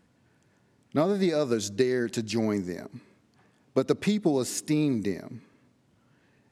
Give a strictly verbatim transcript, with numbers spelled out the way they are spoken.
None of the others dared to join them, but the people esteemed them.